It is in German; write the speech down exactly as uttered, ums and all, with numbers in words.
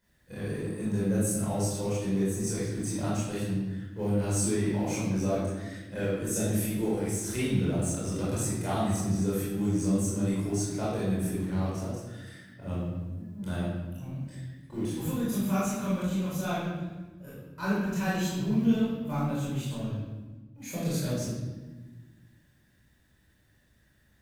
äh, in dem letzten Austausch, den wir jetzt nicht so explizit ansprechen wollen, hast du ja eben auch schon gesagt, äh, ist seine Figur auch extrem blass. Also da passiert gar nichts mit dieser Figur, die sonst immer die große Klappe in dem Film gehabt hat. Ähm, naja, gut. Bevor wir zum Fazit kommen, möchte ich noch sagen, alle beteiligten Hunde waren natürlich toll. Ich fand das Ganze